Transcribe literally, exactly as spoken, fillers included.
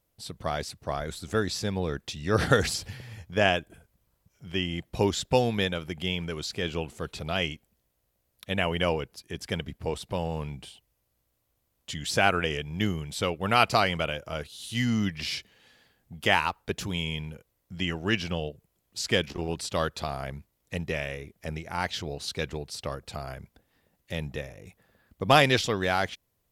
surprise, surprise, was very similar to yours, that the postponement of the game that was scheduled for tonight, and now we know it's it's going to be postponed to Saturday at noon. So we're not talking about a, a huge gap between the original scheduled start time and day and the actual scheduled start time and day. But my initial reaction